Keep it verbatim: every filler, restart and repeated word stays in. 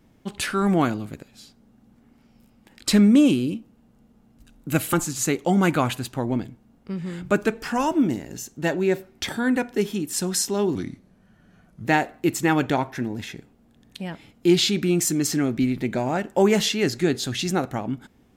turmoil over this. To me, the response is to say, oh my gosh, this poor woman. Mm-hmm. But the problem is that we have turned up the heat so slowly that it's now a doctrinal issue. Yeah. Is she being submissive and obedient to God? Oh, yes, she is. Good. So she's not the problem.